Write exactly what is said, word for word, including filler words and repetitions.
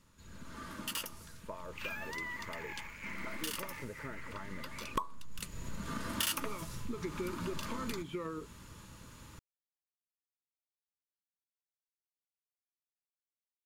far side of each party. Your thoughts on the current climate of things? Well, look at the, the parties are